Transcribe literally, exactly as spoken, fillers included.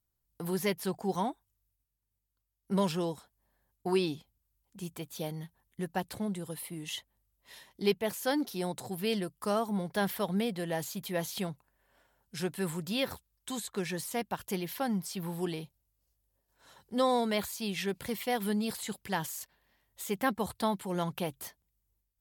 Vous êtes au courant ? Bonjour. Oui, dit Étienne, le patron du refuge. Les personnes qui ont trouvé le corps m'ont informé de la situation. Je peux vous dire tout ce que je sais par téléphone, si vous voulez. Non, merci, je préfère venir sur place. C'est important pour l'enquête.